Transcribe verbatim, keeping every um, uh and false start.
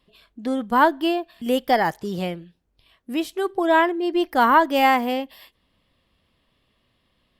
दुर्भाग्य लेकर आती है। विष्णु पुराण में भी कहा गया है